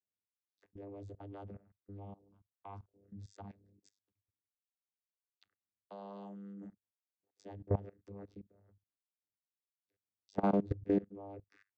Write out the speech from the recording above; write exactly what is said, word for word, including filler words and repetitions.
There was another long, awkward silence. Um, said Brother Doorkeeper. Sounds a bit much.